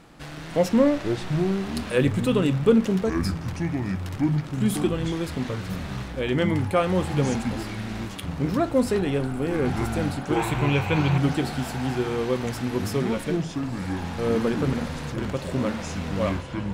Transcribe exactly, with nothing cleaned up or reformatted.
Franchement, elle est plutôt dans les bonnes compacts, plus que dans les mauvaises compacts. Elle est même carrément au-dessus de la moyenne, je pense. Donc je vous la conseille les gars, vous devrez euh, tester un petit peu. Ceux qui ont de la flemme de débloquer parce qu'ils se disent euh, ouais bon c'est une Vauxhall la flemme, euh, bah elle est pas mal, elle est pas trop mal. Voilà.